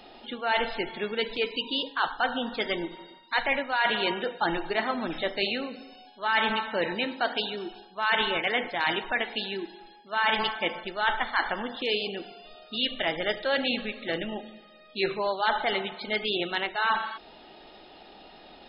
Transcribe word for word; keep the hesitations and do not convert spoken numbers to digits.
వారి శత్రువుల చేతికి అప్పగించదను. అతడు వారి యందు అనుగ్రహం ఉంచకయు వారిని కరుణింపకయు వారి ఎడల జాలిపడకయు వారిని కత్తివాత హతము చేయును. ఈ ప్రజలతో నీవిట్లనుము, యెహోవా సెలవిచ్చినది ఏమనగా,